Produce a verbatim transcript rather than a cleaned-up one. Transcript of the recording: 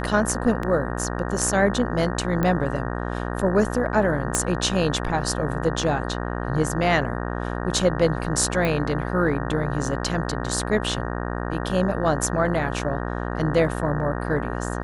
consequent words, but the sergeant meant to remember them, for with their utterance a change passed over the judge, and his manner, which had been constrained and hurried during his attempted description, became at once more natural and therefore more courteous.